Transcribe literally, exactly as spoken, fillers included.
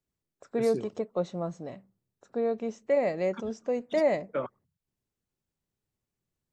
作り置きですよね。結構しますね。作り置きして、冷凍しといて、あ